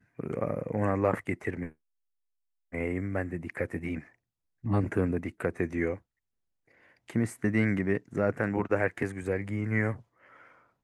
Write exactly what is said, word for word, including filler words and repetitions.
Ona laf getirmeyeyim, ben de dikkat edeyim. Mantığında dikkat ediyor. Kimisi dediğin gibi zaten burada herkes güzel giyiniyor.